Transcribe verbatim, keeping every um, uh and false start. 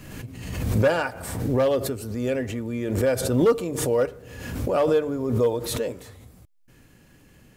back relative to the energy we invest in looking for it, well, then we would go extinct.